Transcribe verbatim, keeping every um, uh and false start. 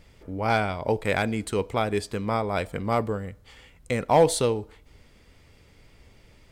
wow, okay, I need to apply this to my life and my brain. And also,